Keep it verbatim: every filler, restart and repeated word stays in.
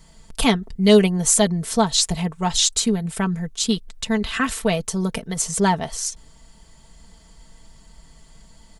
Kemp, noting the sudden flush that had rushed to and from her cheek, turned halfway to look at Missus Levis.